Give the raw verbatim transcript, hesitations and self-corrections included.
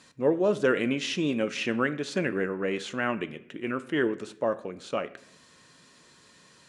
nor was there any sheen of shimmering disintegrator rays surrounding it to interfere with the sparkling sight.